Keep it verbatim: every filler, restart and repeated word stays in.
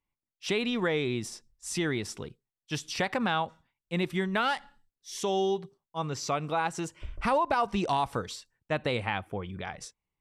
Shady Rays, seriously, just check them out. And if you're not sold on the sunglasses, how about the offers that they have for you guys?